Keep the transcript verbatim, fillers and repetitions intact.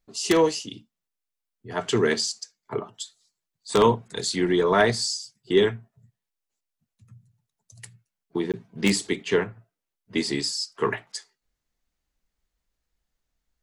休息. You have to rest a lot. So, as you realize here, with this picture, this is correct.